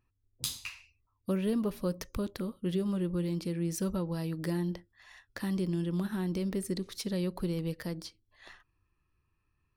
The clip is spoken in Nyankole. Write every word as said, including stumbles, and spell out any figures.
Orurembo Fort Portal ruri omuri burengyereirizooba bwa Uganda kandi nirimwe aha ndembe ezirikukirayo kureebeka gye.